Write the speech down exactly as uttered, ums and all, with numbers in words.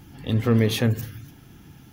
information